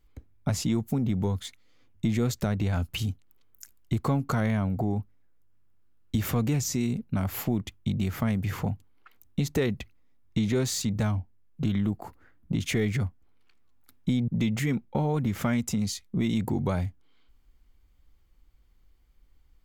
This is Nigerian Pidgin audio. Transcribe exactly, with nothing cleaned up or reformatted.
As he open the box, he just start dey happy. He come carry am go. He forget say na food he dey find before. Instead, he just sit down, dey look, dey treasure. He dey dream all the fine things wey he go buy.